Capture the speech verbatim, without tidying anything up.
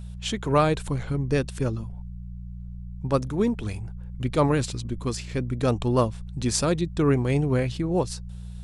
she cried for her bedfellow. But Gwynplaine, become restless because he had begun to laugh, decided to remain where he was.